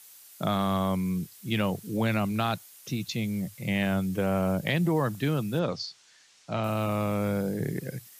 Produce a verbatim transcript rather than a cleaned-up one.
um, you know, when I'm not teaching and uh, and or I'm doing this. Uh,